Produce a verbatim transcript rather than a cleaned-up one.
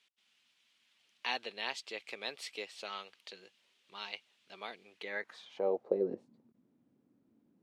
Add the Nastya Kamensky song to my The Martin Garrix Show playlist.